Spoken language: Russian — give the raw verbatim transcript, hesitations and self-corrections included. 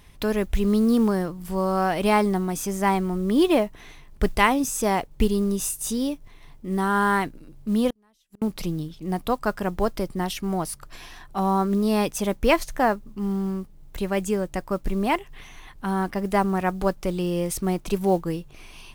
которые применимы в реальном осязаемом мире, пытаемся перенести на мир внутренний, на то, как работает наш мозг. Мне терапевтка приводила такой пример, когда мы работали с моей тревогой.